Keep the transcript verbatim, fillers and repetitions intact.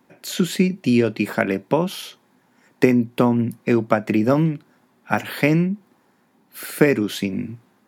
susi diotijalepos, tenton eupatridon argen ferusin.